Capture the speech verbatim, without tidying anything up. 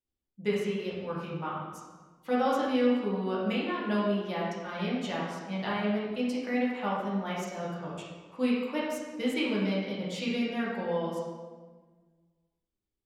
busy working moms. For those of you who may not know me yet, I am Jess, and I am an integrative health and lifestyle coach who equips busy women in achieving their goals